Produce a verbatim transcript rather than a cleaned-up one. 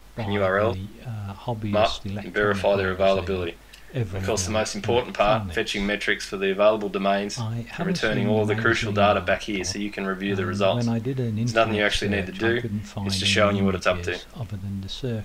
U R L, the, uh, hobbyist mark, verify their availability. Of course, the most important part, comments. fetching metrics for the available domains and returning all the crucial data back here so you can review um, the results. There's nothing you actually need to do, it's just showing you what it's up to. Other than the search